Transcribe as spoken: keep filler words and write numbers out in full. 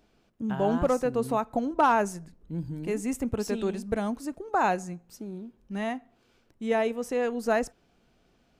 Um ah, bom protetor sim. solar com base. Uhum. Porque existem protetores sim. brancos e com base. Sim. Né? E aí você usar esse